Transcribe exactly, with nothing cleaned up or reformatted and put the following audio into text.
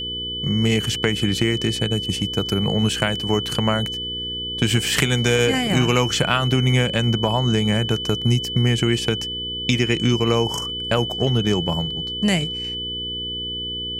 meer gespecialiseerd is. Hè, dat je ziet dat er een onderscheid wordt gemaakt tussen verschillende ja, ja. urologische aandoeningen en de behandelingen. Hè, dat dat niet meer zo is dat iedere uroloog elk onderdeel behandelt. Nee.